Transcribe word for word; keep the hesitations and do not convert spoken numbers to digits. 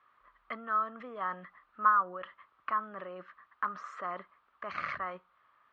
Yno yn fuan, mawr, ganrif, amser, dechrau.